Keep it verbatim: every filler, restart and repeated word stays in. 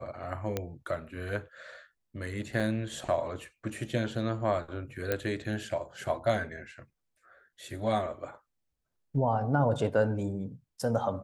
呃然后感觉每一天少了去不去健身的话，就觉得这一天少少干一点什么，习惯了吧。哇，那我觉得你真的很